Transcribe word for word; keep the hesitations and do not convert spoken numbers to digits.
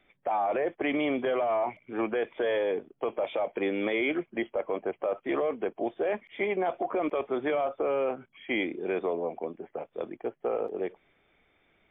stare. Primim de la județe tot așa prin mail lista contestațiilor depuse și ne apucăm toată ziua să și rezolvăm contestația, adică să